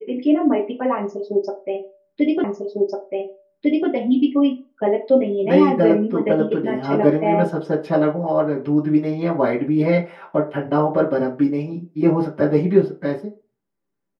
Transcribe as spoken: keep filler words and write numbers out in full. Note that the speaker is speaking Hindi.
इनके ना मल्टीपल आंसर्स हो सकते हैं, तो देखो आंसर्स हो सकते हैं तो देखो दही भी कोई गलत तो नहीं है ना नहीं, यार, गलत गर्मी तो में दही गलत तो कितना नहीं है। अच्छा हाँ, लगता गर्मी में है। सबसे अच्छा लगूं, और दूध भी नहीं है, वाइट भी है, और ठंडा हो पर बर्फ भी नहीं, ये हो सकता है, दही भी हो सकता है ऐसे।